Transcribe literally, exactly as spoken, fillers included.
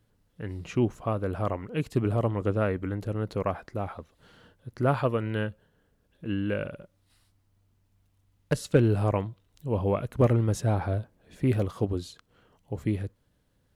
نشوف هذا الهرم. اكتب الهرم الغذائي بالإنترنت وراح تلاحظ تلاحظ أن أسفل الهرم وهو أكبر المساحة فيها الخبز وفيها